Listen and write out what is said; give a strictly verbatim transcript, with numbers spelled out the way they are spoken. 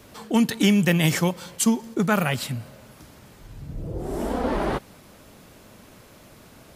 und ihm den Echo zu überreichen.